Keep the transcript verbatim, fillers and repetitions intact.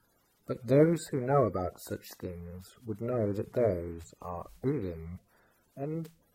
But those who know about such things would know that those are Urim and